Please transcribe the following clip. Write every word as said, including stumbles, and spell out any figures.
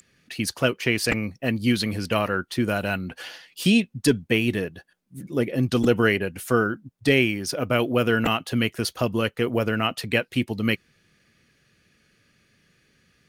he's clout chasing and using his daughter to that end. He debated like and deliberated for days about whether or not to make this public, whether or not to get people to make